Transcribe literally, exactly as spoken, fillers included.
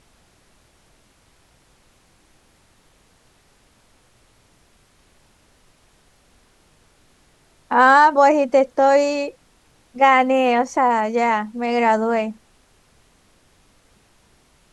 Ah, pues y te estoy, gané, o sea, ya, me gradué.